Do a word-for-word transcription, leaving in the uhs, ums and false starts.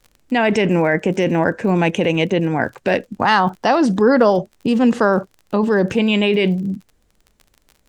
No, it didn't work. It didn't work. Who am I kidding? It didn't work. But wow, that was brutal, even for over opinionated